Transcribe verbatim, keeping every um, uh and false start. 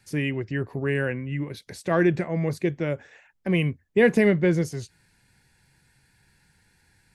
see with your career, and you started to almost get the, I mean, the entertainment business is